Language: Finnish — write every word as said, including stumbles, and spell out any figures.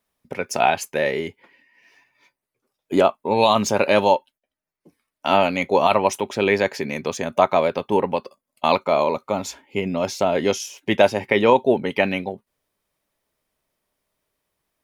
Brezza S T I ja Lancer Evo ää, niin kuin arvostuksen lisäksi, niin tosiaan takavetoturbot alkaa olla kans hinnoissaan. Jos pitäisi ehkä joku, mikä niin kuin